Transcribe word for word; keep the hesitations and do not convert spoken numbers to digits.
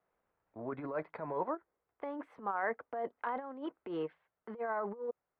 Would you like to come over? Thanks, Mark, but I don't eat beef. There are rules.